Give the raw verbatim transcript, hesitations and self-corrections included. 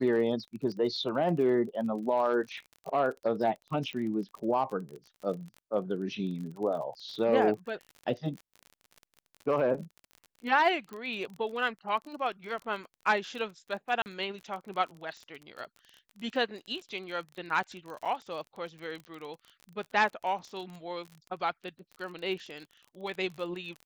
experience because they surrendered, and a large part of that country was cooperative of, of the regime as well. So yeah, but I think. Go ahead. Yeah, I agree. But when I'm talking about Europe, I'm, I should have specified I'm mainly talking about Western Europe. Because in Eastern Europe, the Nazis were also, of course, very brutal. But that's also more about the discrimination, where they believed